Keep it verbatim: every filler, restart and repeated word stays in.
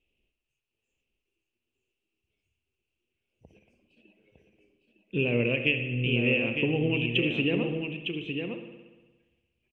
La verdad que ni idea. ¿Cómo, cómo has dicho que se llama? ¿Cómo has dicho que se llama?